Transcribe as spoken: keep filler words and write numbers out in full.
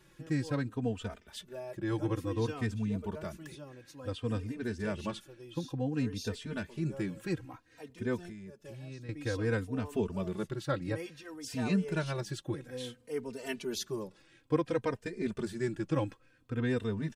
que saben cómo usarlas. Creo, gobernador, que es muy importante. Las zonas libres de armas son como una invitación a gente enferma. Creo que tiene que haber alguna forma de represalia si entran a las escuelas. Por otra parte, el presidente Trump prevé reunir